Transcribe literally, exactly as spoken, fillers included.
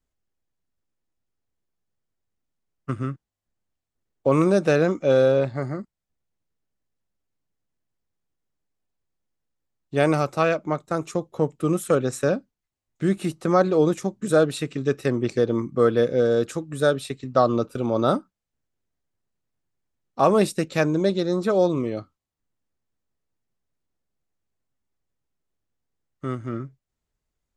Hı hı. Onu ne derim? Ee, hı hı. Yani hata yapmaktan çok korktuğunu söylese büyük ihtimalle onu çok güzel bir şekilde tembihlerim. Böyle e, çok güzel bir şekilde anlatırım ona. Ama işte kendime gelince olmuyor. Hı hı.